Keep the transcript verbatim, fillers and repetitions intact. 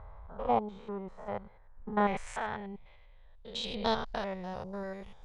Then June said, "My son, did you not utter that word